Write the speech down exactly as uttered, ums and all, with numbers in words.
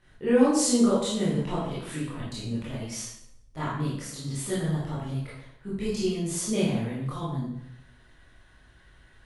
Laurent soon got to know the public frequenting the place, that mixed and dissimilar public who pity and sneer in common.